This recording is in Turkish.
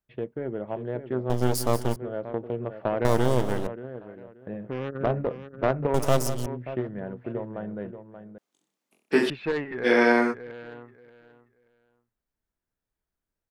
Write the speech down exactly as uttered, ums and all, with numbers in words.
şey yapıyor ya böyle hamle yapacağı zaman böyle sağ tarafında veya sol tarafında fare arıyor ya böyle. Ee, ben de ben de o tarz bir şeyim yani. Full online'dayım. Peki şey e,